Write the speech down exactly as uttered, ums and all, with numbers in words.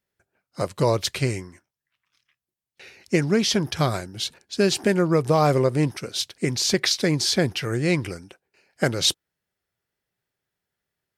of God's King. In recent times, there's been a revival of interest in sixteenth century England, and a